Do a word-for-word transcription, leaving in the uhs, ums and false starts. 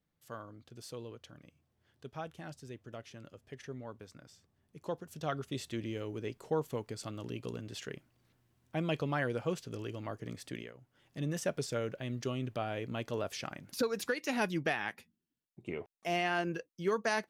firm to the solo attorney. The podcast is a production of Picture More Business, a corporate photography studio with a core focus on the legal industry. I'm Michael Meyer, the host of the Legal Marketing Studio, and in this episode, I am joined by Michael F. Schein. So it's great to have you back. Thank you. And you're back